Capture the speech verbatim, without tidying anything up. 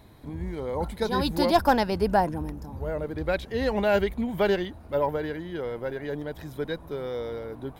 Oui, euh, en tout cas, j'ai envie de te dire qu'on avait des badges en même temps. Ouais, on avait des badges et on a avec nous Valérie. Alors Valérie, euh, Valérie animatrice vedette euh, depuis